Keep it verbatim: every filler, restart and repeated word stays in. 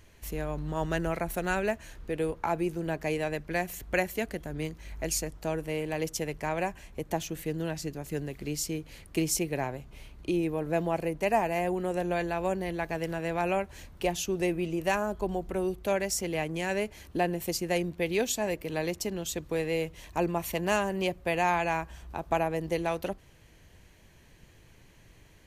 más o menos razonables, pero ha habido una caída de precios que también el sector de la leche de cabra está sufriendo una situación de crisis, crisis grave. Y volvemos a reiterar, es uno de los eslabones en la cadena de valor que a su debilidad como productores se le añade la necesidad imperiosa de que la leche no se puede almacenar ni esperar a, a, para venderla a otros.